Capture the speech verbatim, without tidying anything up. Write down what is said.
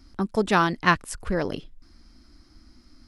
Uncle John acts queerly.